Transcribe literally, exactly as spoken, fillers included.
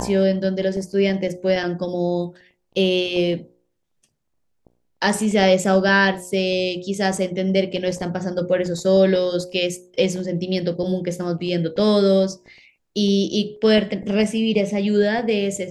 espacio en donde los estudiantes puedan como, eh, así sea desahogarse, quizás entender que no están pasando por eso solos, que es, es un sentimiento común que estamos viviendo todos y, y poder te- recibir esa ayuda de ese